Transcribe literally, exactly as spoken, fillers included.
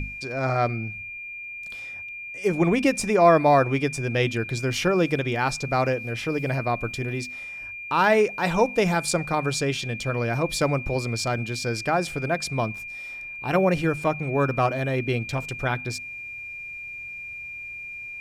um, if when we get to the R M R and we get to the major, because they're surely going to be asked about it and they're surely going to have opportunities, I, I hope they have some conversation internally. I hope someone pulls them aside and just says, guys, for the next month, I don't want to hear a fucking word about N A being tough to practice